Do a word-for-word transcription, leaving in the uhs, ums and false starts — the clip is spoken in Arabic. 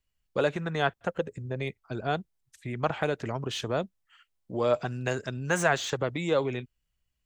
ولكنني أعتقد أنني الآن في مرحلة العمر الشباب، وأن النزعة الشبابية أو